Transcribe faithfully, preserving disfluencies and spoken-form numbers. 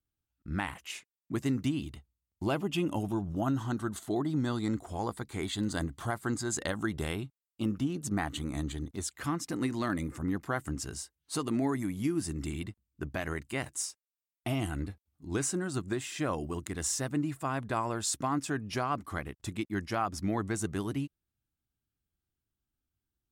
Match with Indeed. Leveraging over one hundred forty million qualifications and preferences every day, Indeed's matching engine is constantly learning from your preferences. So the more you use Indeed, the better it gets. And listeners of this show will get a seventy-five dollars sponsored job credit to get your jobs more visibility